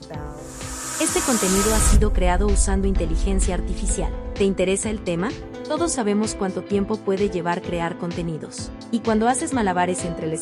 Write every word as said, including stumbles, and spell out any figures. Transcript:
Este contenido ha sido creado usando inteligencia artificial. ¿Te interesa el tema? Todos sabemos cuánto tiempo puede llevar crear contenidos. Y cuando haces malabares entre el